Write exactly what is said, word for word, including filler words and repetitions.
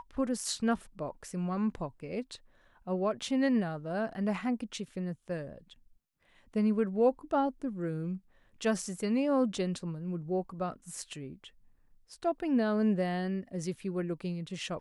put a snuff box in one pocket, a watch in another, and a handkerchief in a third. Then he would walk about the room, just as any old gentleman would walk about the street, stopping now and then as if he were looking into shop